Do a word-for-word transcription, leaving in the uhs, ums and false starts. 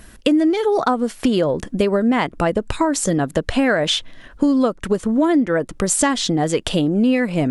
In the middle of a field, they were met by the parson of the parish, who looked with wonder at the procession as it came near him.